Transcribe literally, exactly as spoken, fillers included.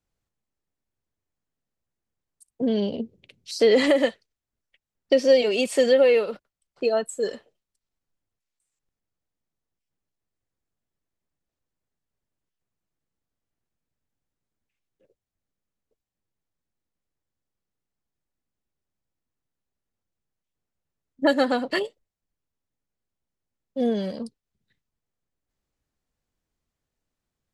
嗯，是，就是有一次就会有第二次。嗯